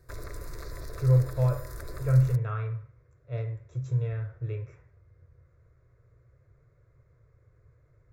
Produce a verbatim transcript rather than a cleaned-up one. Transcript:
Jurong Port, Junction nine, and Kitchener Link.